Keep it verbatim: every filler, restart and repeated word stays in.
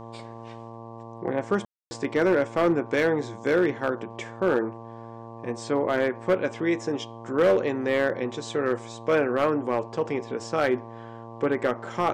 When I first put this together, I found the bearings very hard to turn, and so I put a three eighths inch drill in there and just sort of spun it around while tilting it to the side, but it got caught